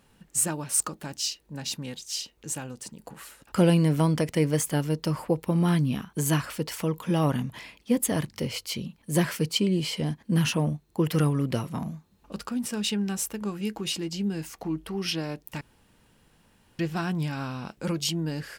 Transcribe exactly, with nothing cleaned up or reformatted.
załaskotać na śmierć zalotników. Kolejny wątek tej wystawy to chłopomania, zachwyt folklorem. Jacy artyści zachwycili się naszą kulturą ludową? Od końca osiemnastego wieku śledzimy w kulturze tak rywania rodzimych